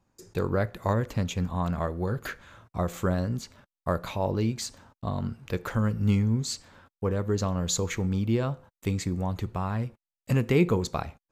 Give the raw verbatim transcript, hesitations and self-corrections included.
direct our attention on our work, our friends, our colleagues, um, the current news, whatever is on our social media, things we want to buy, and a day goes by.